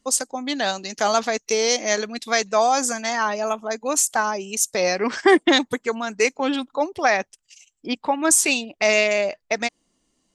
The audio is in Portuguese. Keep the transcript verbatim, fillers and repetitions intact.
moça combinando. Então ela vai ter, ela é muito vaidosa, né? Aí ela vai gostar aí, espero, porque eu mandei conjunto completo. E como assim, é, é